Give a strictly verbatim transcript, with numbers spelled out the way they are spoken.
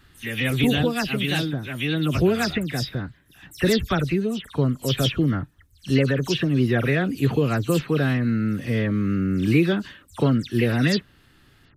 Tú juegas en casa, juegas en casa tres partidos con Osasuna, Leverkusen y Villarreal y juegas dos fuera en, en Liga con Leganés,